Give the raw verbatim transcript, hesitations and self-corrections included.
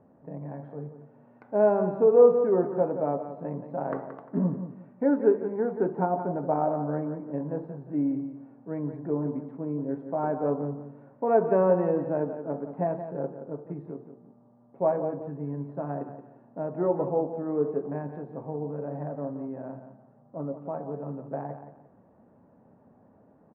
thing actually. Um, so those two are cut about the same size. here's the here's the top and the bottom ring, and this is the rings go in between. There's five of them. What I've done is I've, I've attached a, a piece of plywood to the inside, uh, drilled a hole through it that matches the hole that I had on the uh, on the plywood on the back.